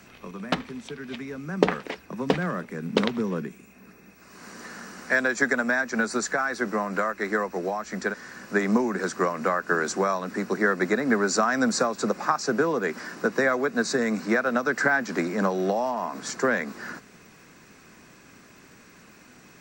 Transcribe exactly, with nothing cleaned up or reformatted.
of the man considered to be a member of American nobility. And as you can imagine, as the skies have grown darker here over Washington, the mood has grown darker as well, and people here are beginning to resign themselves to the possibility that they are witnessing yet another tragedy in a long string